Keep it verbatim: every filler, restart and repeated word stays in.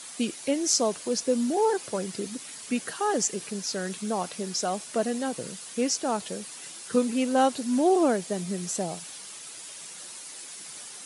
The insult was the more pointed because it concerned not himself but another, his daughter, whom he loved more than himself.